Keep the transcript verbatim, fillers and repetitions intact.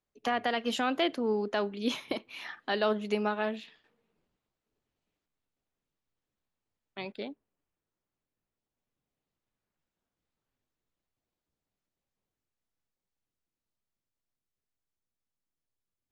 T'as, t'as la question en tête ou t'as oublié à l'heure du démarrage? Ok.